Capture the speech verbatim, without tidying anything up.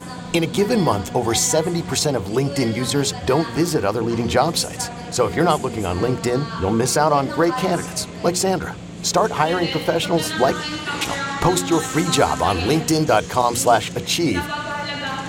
In a given month, over seventy percent of LinkedIn users don't visit other leading job sites. So if you're not looking on LinkedIn, you'll miss out on great candidates like Sandra. Start hiring professionals like, post your free job on linkedin dot com slash achieve